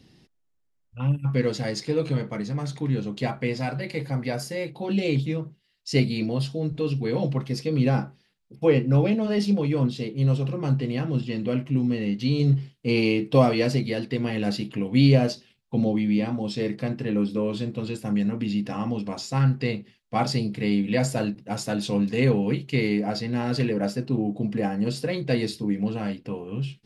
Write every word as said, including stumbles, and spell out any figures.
Ah, pero ¿sabes qué es lo que me parece más curioso? Que a pesar de que cambiaste de colegio, seguimos juntos, huevón, porque es que mira, fue noveno, décimo y once, y nosotros manteníamos yendo al Club Medellín, eh, todavía seguía el tema de las ciclovías, como vivíamos cerca entre los dos, entonces también nos visitábamos bastante, parce, increíble hasta el, hasta el sol de hoy, que hace nada celebraste tu cumpleaños treinta y estuvimos ahí todos.